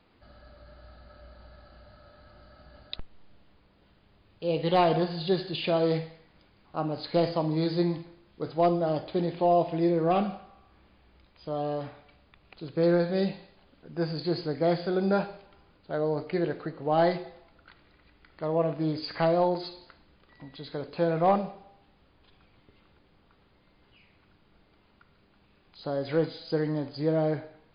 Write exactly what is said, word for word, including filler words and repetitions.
Yeah, g'day, this is just to show you how much gas I'm using with one uh, twenty-five litre run. So just bear with me. This is just a gas cylinder, so I'll give it a quick weigh. Got one of these scales. I'm just going to turn it on. So it's registering at zero